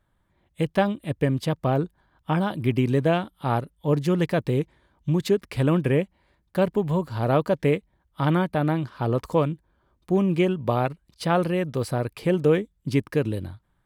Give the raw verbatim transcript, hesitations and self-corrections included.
ᱮᱛᱟᱝ ᱮᱯᱮᱢᱪᱟᱯᱟᱞ ᱟᱲᱟᱜ ᱜᱤᱰᱤ ᱞᱮᱫᱟ ᱟᱨ ᱚᱨᱡᱚ ᱞᱮᱠᱟᱛᱮ ᱢᱩᱪᱟᱹᱫ ᱠᱷᱮᱞᱚᱸᱰ ᱨᱮ ᱠᱟᱨᱯᱵᱷᱚᱜ ᱦᱟᱨᱟᱣ ᱠᱟᱛᱮ ᱟᱱᱟᱴ ᱟᱱᱟᱜ ᱦᱟᱞᱚᱛ ᱠᱷᱚᱱ ᱯᱩᱱᱜᱮᱞ ᱵᱟᱨ ᱪᱟᱞ ᱨᱮ ᱫᱚᱥᱟᱨ ᱠᱷᱮᱞ ᱫᱚᱭ ᱡᱤᱛᱠᱟᱹᱨ ᱞᱮᱱᱟ ᱾